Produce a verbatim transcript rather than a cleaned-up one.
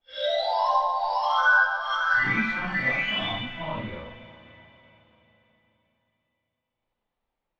Raysound dot com audio.